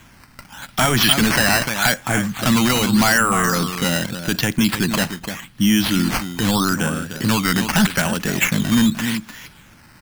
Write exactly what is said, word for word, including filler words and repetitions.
I was just going to say, I, I, I'm a real admirer of the, the techniques that Jeff uses in order to in order to test validation. I mean,